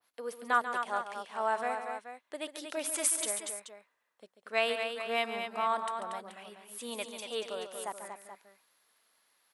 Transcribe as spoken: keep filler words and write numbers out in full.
It was not the Kelpie, however, but the keeper's sister, the great, grim, gaunt woman I had seen at table at supper.